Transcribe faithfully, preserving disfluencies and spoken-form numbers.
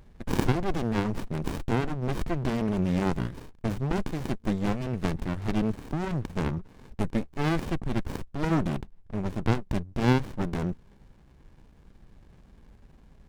The related announcement scared of Mister Damon and the others as much as if the young inventor had informed them that the airship had exploded and was about to do for them.